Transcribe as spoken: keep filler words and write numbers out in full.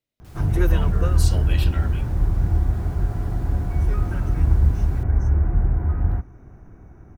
Salvation Army.